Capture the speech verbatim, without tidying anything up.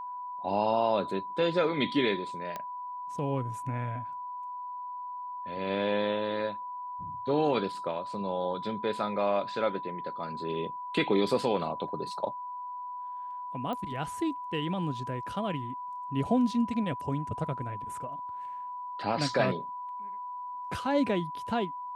ああ、絶対じゃあ海綺麗ですね。そうですね。ええ、どうですかその、淳平さんが調べてみた感じ。結構良さそうなとこですか？まず安いって今の時代かなり日本人的にはポイント高くないですか？なんか確かに。海外行きたい。